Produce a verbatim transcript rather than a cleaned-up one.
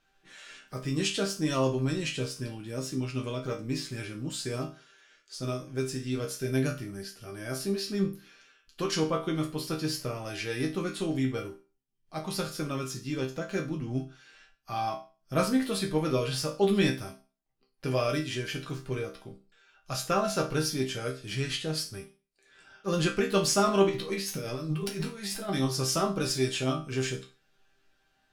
A tí nešťastní alebo menej šťastní ľudia si možno veľakrát myslia, že musia sa na veci dívať z tej negatívnej strany. A ja si myslím, to, čo opakujeme v podstate stále, že je to vecou výberu. Ako sa chcem na veci dívať, také budú. A raz mi kto si povedal, že sa odmieta tváriť, že je všetko v poriadku. A stále sa presviečať, že je šťastný. Lenže pritom sám robí to isté, len do druhej strany. On sa sám presvieča, že všetko.